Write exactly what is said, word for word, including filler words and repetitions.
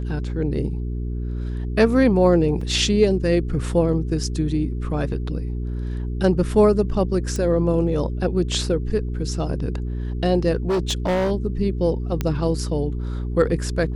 at her knee. Every morning, she and they performed this duty privately, and before the public ceremonial at which Sir Pitt presided, and at which all the people of the household were expected